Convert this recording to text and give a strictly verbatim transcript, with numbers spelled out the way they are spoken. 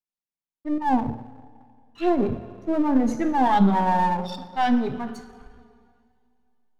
でもはい、そうなんです。でも、あの、他に、まち